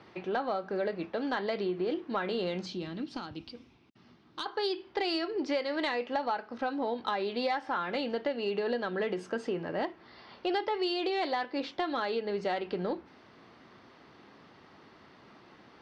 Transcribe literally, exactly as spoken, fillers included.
ആയിട്ടുള്ള വർക്കുകൾ കിട്ടും. നല്ല രീതിയിൽ മണി ഏൺ ചെയ്യാനും സാധിക്കും. അപ്പോൾ ഇത്രയും ജെനുവിൻ ആയിട്ടുള്ള വർക്ക് ഫ്രം ഹോം ഐഡിയാസ് ആണ് ഇന്നത്തെ വീഡിയോയിൽ നമ്മൾ ഡിസ്കസ് ചെയ്യുന്നത്. ഇന്നത്തെ വീഡിയോ എല്ലാവർക്കും ഇഷ്ടമായി എന്ന് വിചാരിക്കുന്നു.